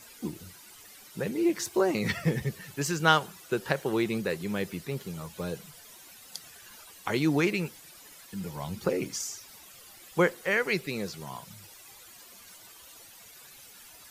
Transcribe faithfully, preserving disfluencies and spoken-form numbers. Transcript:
Ooh, let me explain. This is not the type of waiting that you might be thinking of, but are you waiting in the wrong place, where everything is wrong?